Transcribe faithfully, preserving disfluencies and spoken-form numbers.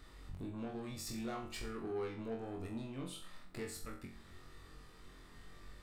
el modo Easy Launcher o el modo de niños, que es prácticamente